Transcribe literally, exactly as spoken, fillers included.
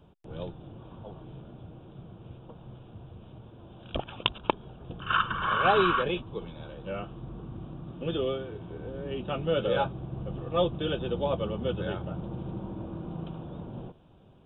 Well, räige rikkumine. Jah. Muidu ei saanud mööda. Raudtee ülesõidu koha peal peab mööda sõitma.